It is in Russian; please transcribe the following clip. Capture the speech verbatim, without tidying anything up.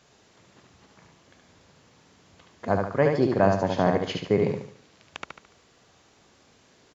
Как пройти красный шарик четыре?